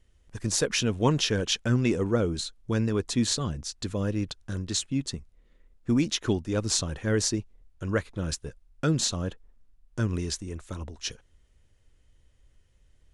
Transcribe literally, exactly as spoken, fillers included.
The conception of one church only arose when there were two sides divided and disputing, who each called the other side heresy and recognized their own side only as the infallible church.